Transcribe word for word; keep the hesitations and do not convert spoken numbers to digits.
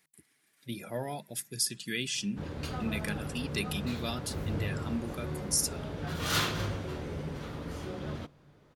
The Horror of the Situation" in der Galerie der Gegenwart in der Hamburger Kunsthalle.